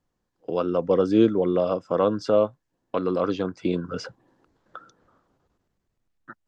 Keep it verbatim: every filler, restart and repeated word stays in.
ولا برازيل ولا فرنسا ولا الأرجنتين مثلا؟